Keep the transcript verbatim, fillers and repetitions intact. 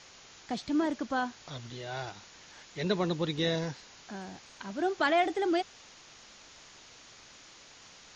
கஷ்டமா இருக்குப்பா. அப்படியா? என்ன பண்ண போறீங்க? அவரும் பல இடத்துல